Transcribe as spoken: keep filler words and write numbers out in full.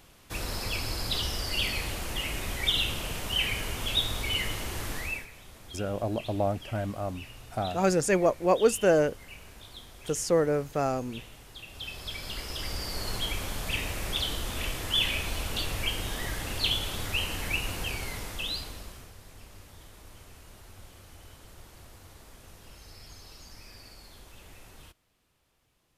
A, a, a long time. Um, uh, I was gonna say, what what was the the sort of um,